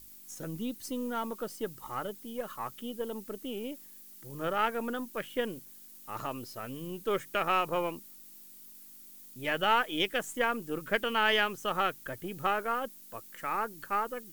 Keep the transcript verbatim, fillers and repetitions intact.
Sandeep sing नामकस्य भारतीयहाकीदलं प्रति पुनरागमनं पश्यन् अहं सन्तुष्टः अभवम्। यदा एकस्यां दुर्घटनायां सः कटिभागात् पक्षाघात